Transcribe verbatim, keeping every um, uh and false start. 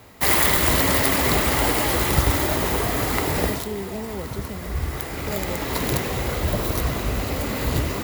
就是因为我之前对